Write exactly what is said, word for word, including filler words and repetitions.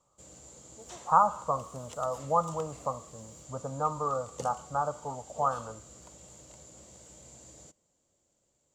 Hash functions are one-way functions with a number of mathematical requirements.